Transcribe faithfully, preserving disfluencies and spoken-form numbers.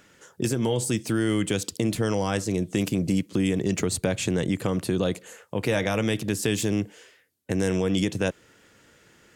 Is it mostly through just internalizing and thinking deeply and introspection that you come to like, okay, I got to make a decision. And then when you get to that